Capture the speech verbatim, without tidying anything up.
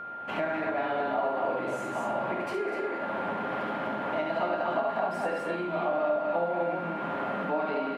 كم يعمل أو policies بكتير. And how, how comes that in our own body